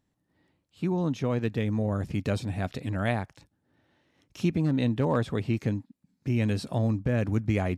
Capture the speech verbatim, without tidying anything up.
He will enjoy the day more if he doesn't have to interact. Keeping him indoors where he can be in his own bed would be ideal.